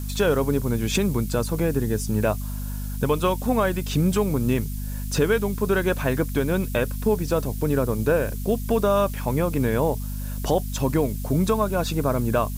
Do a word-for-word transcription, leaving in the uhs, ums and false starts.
시청자 여러분이 보내주신 문자 소개해드리겠습니다. 네, 먼저 콩 아이디 김종문님. 재외 동포들에게 발급되는 에프 사 비자 덕분이라던데 꽃보다 병역이네요. 법 적용 공정하게 하시기 바랍니다.